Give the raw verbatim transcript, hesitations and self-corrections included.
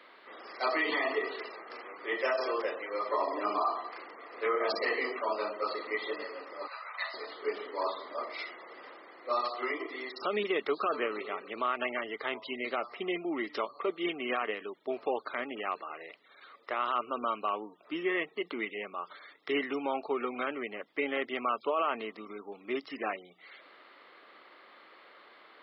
apprehended. It does show that you were from Myanmar. They were escaping from the persecution in the passage, which was not true. ဖမ်းမိတဲ့ဒုက္ခသည်တွေဟာမြန်မာနိုင်ငံရခိုင်ပြည်နယ်ကဖိနှိပ်မှုတွေကြောင့်ထွက်ပြေးနေရတယ်လို့ပုံဖော်ခံနေရပါတယ်။ဒါဟာမှန်မှန်ပါဘူး။ပြီးခဲ့တဲ့နှစ်တွေထဲမှာဒီလူမောင်ခိုလုပ်ငန်းတွေနဲ့ပင်လယ်ပြင်မှာသွားလာနေသူတွေကိုမေးကြည့်လိုက်ရင်